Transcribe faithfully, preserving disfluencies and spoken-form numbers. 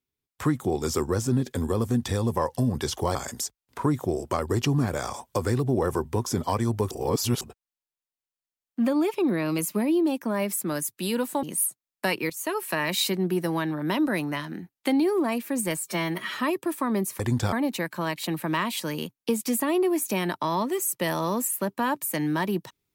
Prequel is a resonant and relevant tale of our own disquiet times. Prequel by Rachel Maddow. Available wherever books and audiobooks are sold. The living room is where you make life's most beautiful days. But your sofa shouldn't be the one remembering them. The new life-resistant, high-performance furniture collection from Ashley is designed to withstand all the spills, slip-ups, and muddy